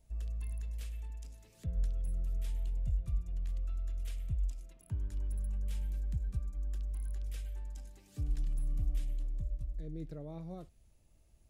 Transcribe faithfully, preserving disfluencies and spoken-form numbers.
En mi trabajo